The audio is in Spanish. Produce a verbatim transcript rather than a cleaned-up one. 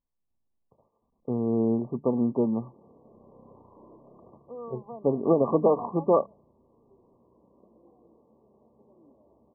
Eh, el Super Nintendo. Uh, el bueno, Super, bueno, junto, junto,